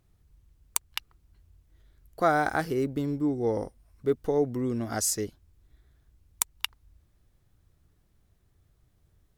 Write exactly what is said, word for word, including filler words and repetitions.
Kwaeɛ ahaebien bi wɔ bepɔw blue no ase.